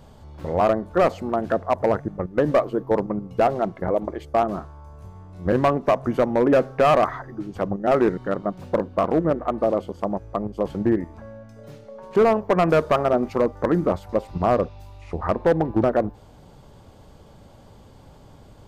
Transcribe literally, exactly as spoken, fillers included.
melarang keras menangkap apalagi menembak seekor menjangan di halaman istana. Memang tak bisa melihat darah Indonesia mengalir karena pertarungan antara sesama bangsa sendiri. Jelang penandatanganan surat perintah sebelas Maret, Soeharto menggunakan